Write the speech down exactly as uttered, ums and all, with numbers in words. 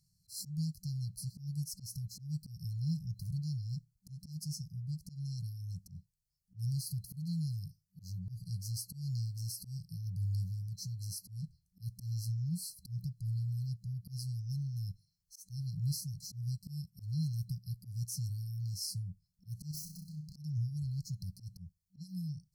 Subjektívny psychologický stav človeka a nie o tvrdenie týkajúce sa objektívnej reality. Namiesto tvrdenia, že Boh existuje, neexistuje alebo nevieme, či existuje, ateizmus v tomto ponímaní poukazuje len na stavy mysle človeka a nie na to, ako veci reálne sú. Ateista potom pádom hovorí niečo takéto. Ja mám